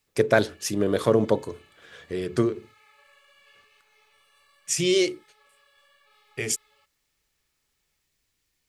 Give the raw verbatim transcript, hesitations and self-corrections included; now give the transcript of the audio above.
¿Qué tal? Si me mejoro un poco. Eh, tú, sí, es-